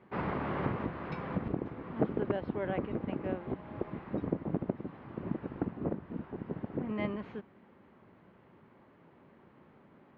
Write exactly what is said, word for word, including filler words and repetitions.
That's the best word I can think of. And then this is